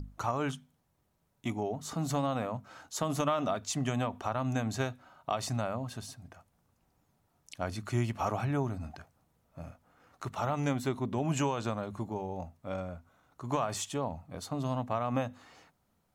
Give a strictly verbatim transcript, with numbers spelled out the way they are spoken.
가을이고 선선하네요. 선선한 아침 저녁 바람 냄새 아시나요? 하셨습니다. 아직 그 얘기 바로 하려고 그랬는데. 예. 그 바람 냄새 그거 너무 좋아하잖아요. 그거. 예. 그거 아시죠? 예. 선선한 바람에